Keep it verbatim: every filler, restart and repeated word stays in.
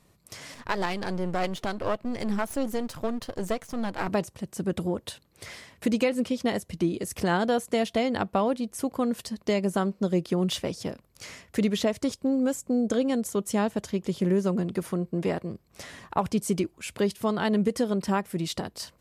Allein an den beiden Standorten in Hassel sind rund sechshundert Arbeitsplätze bedroht. Für die Gelsenkirchener S P D ist klar, dass der Stellenabbau die Zukunft der gesamten Region schwäche. Für die Beschäftigten müssten dringend sozialverträgliche Lösungen gefunden werden. Auch die C D U spricht von einem bitteren Tag für die Stadt.